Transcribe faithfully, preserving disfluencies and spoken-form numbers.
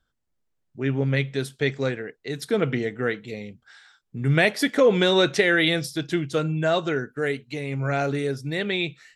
We will make this pick later. It's going to be a great game. New Mexico Military Institute's another great game, Riley, as Nimi